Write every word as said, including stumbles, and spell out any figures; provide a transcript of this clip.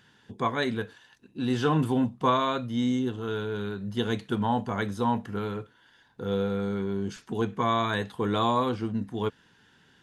Pareil, le les gens ne vont pas dire, heu, directement, par exemple, heu heu: «Je pourrais pas être là, je ne pourrais»